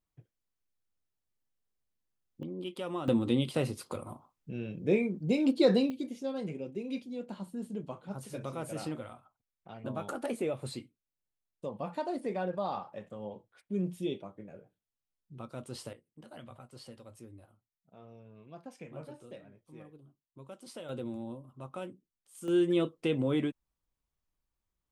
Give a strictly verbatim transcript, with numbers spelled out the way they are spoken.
電撃はまあでも電撃耐性つくからな。うん。電電撃は電撃って知らないんだけど、電撃によって発生する爆発が爆発で死ぬから。あの爆破耐性が欲しい。そう、爆破耐性があれば、えっと、普通に強いパークになる。爆発したい。だから爆発したいとか強いんだよ。うん、まあ確かに爆発したいはね、強い。爆発したいはでも、爆発によって燃える。